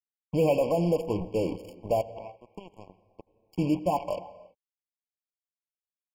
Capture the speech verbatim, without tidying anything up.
We had a wonderful day that Chili Peppers.